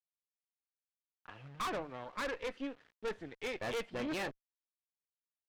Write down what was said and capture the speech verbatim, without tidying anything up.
I don't know. I don't know. I don't, if you listen, it, if you again,